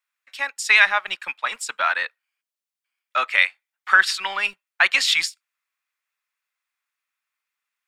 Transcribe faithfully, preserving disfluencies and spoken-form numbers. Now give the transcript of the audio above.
I can't say I have any complaints about it. Okay, personally, I guess she's...